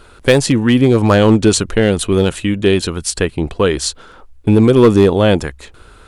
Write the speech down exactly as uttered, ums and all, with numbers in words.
Fancy reading of my own disappearance within a few days of its taking place, in the middle of the Atlantic.